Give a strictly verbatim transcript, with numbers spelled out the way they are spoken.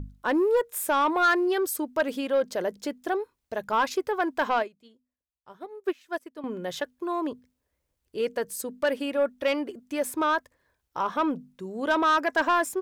अन्यत् सामान्यं सूपर्हीरोचलच्चित्रं प्रकाशितवन्तः इति अहं विश्वसितुं न शक्नोमि। एतत् सूपर्हीरोट्रेण्ड् इत्यस्मात् अहं दूरम् आगतः अस्मि।